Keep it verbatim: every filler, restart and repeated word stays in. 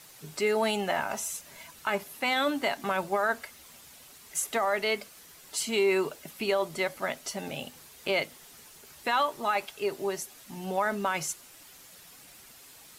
doing this, I found that my work started to feel different to me. It felt like it was more my